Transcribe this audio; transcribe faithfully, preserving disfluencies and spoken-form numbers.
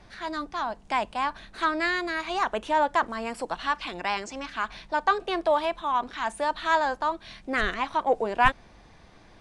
ค่ะน้องเก่าไก่แก้วคราวหน้านะถ้าอยากไปเที่ยวแล้วกลับมายังสุขภาพแข็งแรงใช่ไหมคะเราต้องเตรียมตัวให้พร้อมค่ะเสื้อผ้าเราต้องหนาให้ความอบอุ่นร่าง